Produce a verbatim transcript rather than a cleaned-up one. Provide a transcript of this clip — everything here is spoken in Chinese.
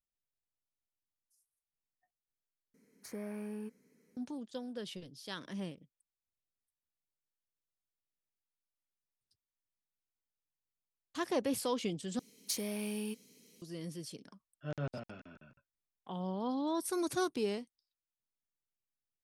J 公布中的选项，嘿。它可以被搜寻之中 J 这件事情哦。呃，哦，这么特别。